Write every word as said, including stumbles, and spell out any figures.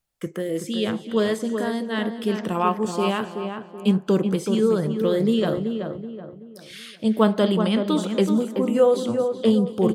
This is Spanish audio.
que te decía puede desencadenar que el trabajo sea entorpecido dentro del hígado. En cuanto a alimentos, es muy curioso e importante